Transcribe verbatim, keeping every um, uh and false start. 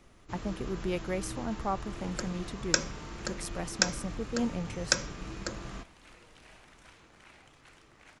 I think it would be a graceful and proper thing for me to do, to express my sympathy and interest